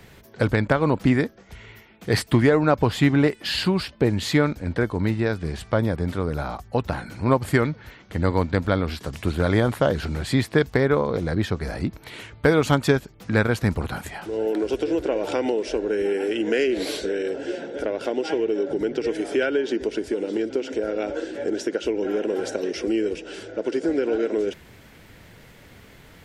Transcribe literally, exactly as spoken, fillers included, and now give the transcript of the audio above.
El Pentágono pide estudiar una posible suspensión, entre comillas, de España dentro de la OTAN. Una opción que no contemplan los estatutos de la alianza, eso no existe, pero el aviso queda ahí. Pedro Sánchez le resta importancia. No, nosotros no trabajamos sobre emails, eh, trabajamos sobre documentos oficiales y posicionamientos que haga, en este caso, el gobierno de Estados Unidos. La posición del gobierno de